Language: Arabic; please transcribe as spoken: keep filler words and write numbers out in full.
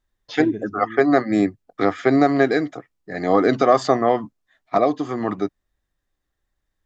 فين بالنسبه لي. اتغفلنا منين؟ اتغفلنا من الانتر. يعني هو الانتر اصلا هو حلاوته في المرتد.